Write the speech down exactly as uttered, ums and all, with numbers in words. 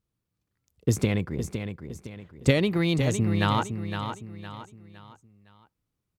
is Danny Green. Is Danny Green. Is Danny Green. Danny Green has not, not, not, not, not